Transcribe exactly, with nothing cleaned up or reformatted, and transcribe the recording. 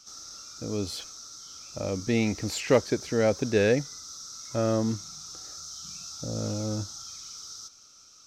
that was uh, being constructed throughout the day. Um, uh,